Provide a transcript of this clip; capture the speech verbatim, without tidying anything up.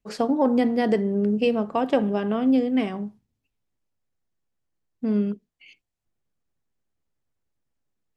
cuộc sống hôn nhân gia đình khi mà có chồng vào nó như thế nào? Ừ.